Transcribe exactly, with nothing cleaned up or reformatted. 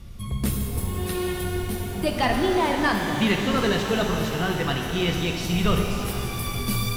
De Carmina Hernández, directora de la Escuela Profesional de Maniquíes y Exhibidores.